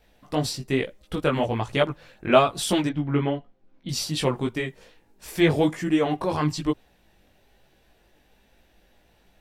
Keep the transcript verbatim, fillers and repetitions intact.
intensité totalement remarquable. Là, son dédoublement, ici sur le côté, fait reculer encore un petit peu